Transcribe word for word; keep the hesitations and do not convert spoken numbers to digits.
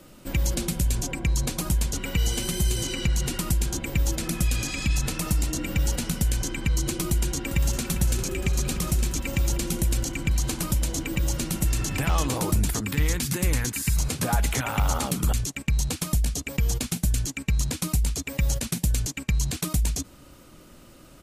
Downloading from dance dance dot com.